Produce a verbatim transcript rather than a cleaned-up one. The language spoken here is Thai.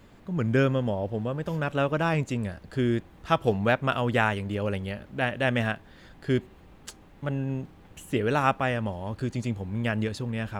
ก็เหมือนเดิมมาหมอผมว่าไม่ต้องนัดแล้วก็ได้จริงๆอ่ะคือถ้าผมแวบมาเอายาอย่างเดียวอะไรเงี้ยได้ได้ไหมฮะคือมันเสียเวลาไปอะหมอคือจริงๆผมมีงานเยอะช่วงนี้ครับ